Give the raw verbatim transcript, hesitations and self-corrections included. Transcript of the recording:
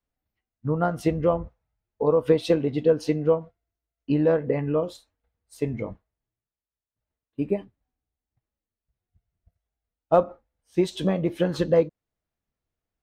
Noonan syndrome, Orofacial digital syndrome, Ehlers-Danlos syndrome। ठीक है। अब सिस्ट में डिफरेंशियल डायग्नोसिस